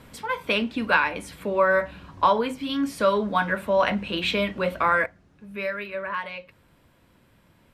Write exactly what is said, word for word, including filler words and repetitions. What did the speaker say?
I just want to thank you guys for always being so wonderful and patient with our very erratic